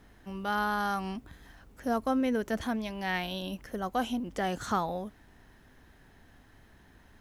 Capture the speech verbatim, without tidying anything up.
บ้างคือเราก็ไม่รู้จะทำยังไงคือเราก็เห็นใจเขา